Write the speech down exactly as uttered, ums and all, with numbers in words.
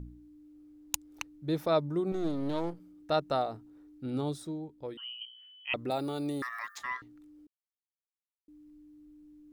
Be fa blu ni nyon tata non su o abla nani